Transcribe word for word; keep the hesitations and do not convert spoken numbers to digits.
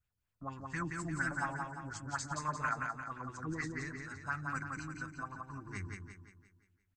El teu funeral us va celebrar a l'església de Sant Martí de Palafolguera.